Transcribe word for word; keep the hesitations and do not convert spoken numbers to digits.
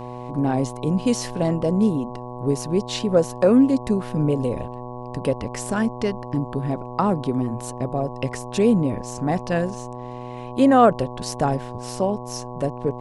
recognized in his friend a need with which he was only too familiar, to get excited and to have arguments about extraneous matters in order to stifle thoughts that were